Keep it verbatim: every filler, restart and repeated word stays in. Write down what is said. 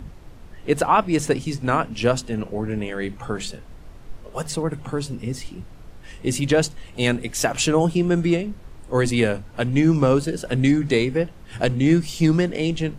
It's obvious that he's not just an ordinary person. But what sort of person is he? Is he just an exceptional human being? Or is he a, a new Moses, a new David, a new human agent